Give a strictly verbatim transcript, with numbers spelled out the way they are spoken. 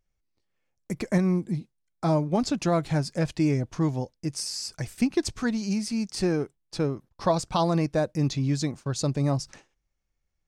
And uh, once a drug has F D A approval, it's I think it's pretty easy to to cross-pollinate that into using it for something else.